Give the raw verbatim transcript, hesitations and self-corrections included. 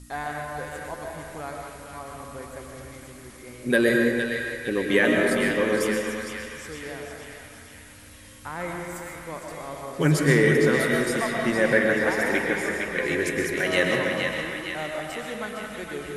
And some other people, I can't remember exactly the names of the game. Dale, dale, los vianos y todo eso. So yeah, I forgot what I was. Bueno, es que Estados Unidos tiene reglas más estrictas que vives que España, ¿no?